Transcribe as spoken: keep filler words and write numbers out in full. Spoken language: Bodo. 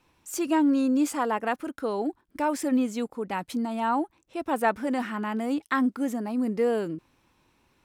सिगांनि निसा लाग्राफोरखौ गावसोरनि जिउखौ दाफिन्नायाव हेफाजाब होनो हानानै आं गोजोन्नाय मोन्दों।